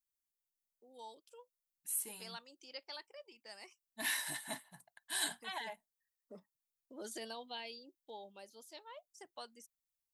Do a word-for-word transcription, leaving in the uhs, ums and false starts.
o outro Sim. pela mentira que ela acredita, né? É. Você não vai impor, mas você vai, você pode